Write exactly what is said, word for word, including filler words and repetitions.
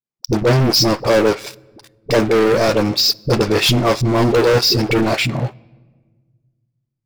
The brand is now part of Cadbury Adams, a division of Mondelez International.